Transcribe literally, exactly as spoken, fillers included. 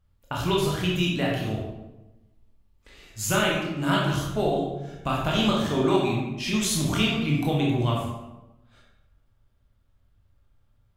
אך לא זכיתי להכירו. זייד נהג לחפור באתרים ארכיאולוגיים שיהיו סמוכים למקום מגוריו.